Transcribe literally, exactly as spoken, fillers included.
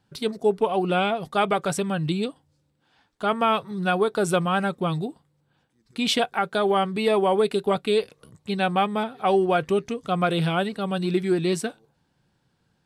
tia mkopo au la? Kaaba akasema ndio, kama mnaweka zamana kwangu. Kisha akawaambia waweke kwake kina mama au watoto kama rehani kama nilivyoeleza.